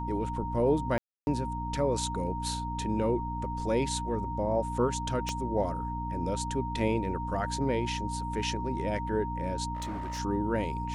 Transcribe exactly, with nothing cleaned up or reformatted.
It was proposed by means of telescopes to note the place where the ball first touched the water, and thus to obtain an approximation sufficiently accurate as to the true range.